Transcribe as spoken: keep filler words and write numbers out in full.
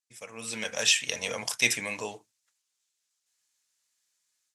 فالرز ما يبقاش يعني يبقى مختفي من جوّه.